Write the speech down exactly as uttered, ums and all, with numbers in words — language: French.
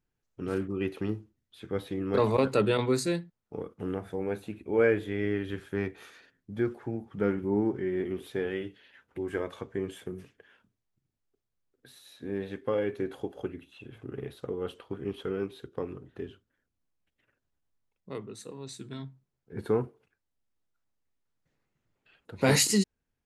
en algorithmie. Je sais pas, c'est une Ça va, matière t'as bien bossé? ouais, en informatique. Ouais, j'ai j'ai fait deux cours d'algo et une série où j'ai rattrapé une semaine. C'est- J'ai pas été trop productif, mais ça va, je trouve une semaine, c'est pas mal déjà. Ouais, bah ça va, c'est bien. Et toi? T'as Bah, pas? je t'ai dit.